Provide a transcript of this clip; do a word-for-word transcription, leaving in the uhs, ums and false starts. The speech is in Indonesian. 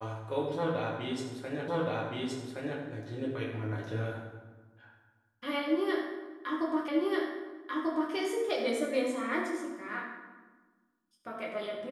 Kau misalnya udah habis, misalnya, misalnya udah habis, misalnya gajinya pakai kemana aja? Kayaknya aku pakainya aku pakai sih kayak biasa-biasa aja sih Kak. Pakai bayar